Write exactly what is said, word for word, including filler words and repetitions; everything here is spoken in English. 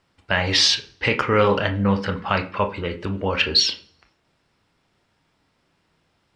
Bass, pickerel and northern pike populate the waters.